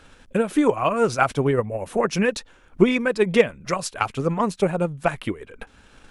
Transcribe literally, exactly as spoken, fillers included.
In a few hours after we were more fortunate, we met again just after the monster had evacuated.